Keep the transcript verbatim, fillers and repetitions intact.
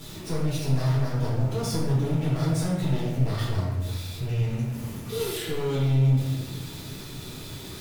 Ist aber nicht der Nachname der Mutter, sondern den gemeinsam gewählten Nachnamen. Mhm. Und